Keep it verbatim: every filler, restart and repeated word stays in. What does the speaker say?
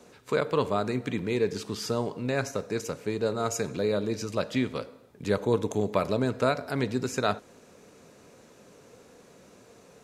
foi aprovada em primeira discussão nesta terça-feira na Assembleia Legislativa. De acordo com o parlamentar, a medida será